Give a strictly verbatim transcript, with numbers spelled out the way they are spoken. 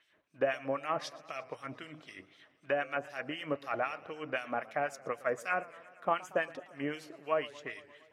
د موناش په پوهنتون کې د مذهبي مطالعاتو د مرکز پروفیسر کانسټنټ میوز وایي چې